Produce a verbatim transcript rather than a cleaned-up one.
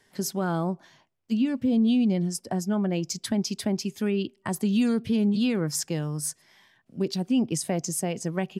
as well. The European Union has, has nominated twenty twenty-three as the European Year of Skills, which I think is fair to say it's a recognition